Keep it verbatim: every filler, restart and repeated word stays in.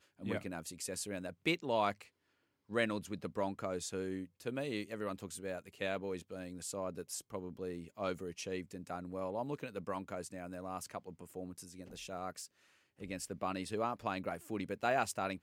and yep. we can have success around that. Bit like Reynolds with the Broncos, who, to me, everyone talks about the Cowboys being the side that's probably overachieved and done well. I'm looking at the Broncos now in their last couple of performances against the Sharks, against the Bunnies, who aren't playing great footy, but they are starting